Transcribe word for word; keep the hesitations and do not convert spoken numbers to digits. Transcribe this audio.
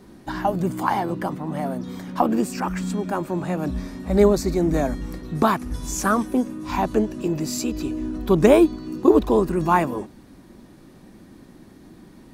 how the fire will come from heaven, how the destructions will come from heaven, and he was sitting there. But something happened in the city. Today, we would call it revival.